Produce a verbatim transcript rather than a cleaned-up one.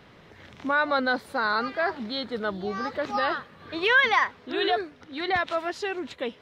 Мама на санках, дети на бубликах, да? Юля! Юля, Юля, помаши ручкой.